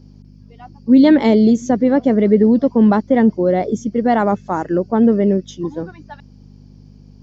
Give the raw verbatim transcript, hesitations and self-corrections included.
William Ellis sapeva che avrebbe dovuto combattere ancora e si preparava a farlo, quando venne ucciso.